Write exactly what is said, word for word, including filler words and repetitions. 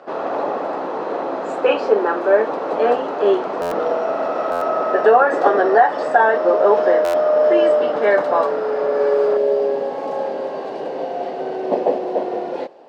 Station number A eight. The doors on the left side will open. Please be careful.